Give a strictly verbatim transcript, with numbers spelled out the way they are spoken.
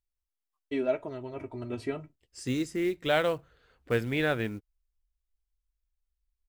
ayudar con alguna recomendación. Sí, sí, claro. Pues mira, de